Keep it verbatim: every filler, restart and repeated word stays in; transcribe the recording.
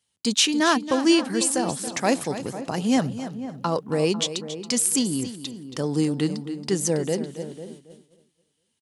Did she not believe herself trifled with by him, outraged, deceived, deluded, deserted?